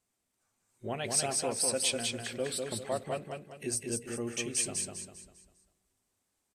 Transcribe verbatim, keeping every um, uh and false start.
One example of such an enclosed compartment is the proteasome.